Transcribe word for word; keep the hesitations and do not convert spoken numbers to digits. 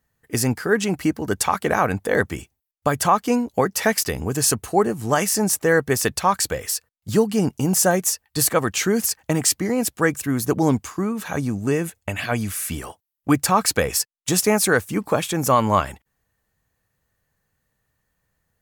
is encouraging people to talk it out in therapy. By talking or texting with a supportive, licensed therapist at Talkspace, you'll gain insights, discover truths, and experience breakthroughs that will improve how you live and how you feel. With Talkspace, just answer a few questions online.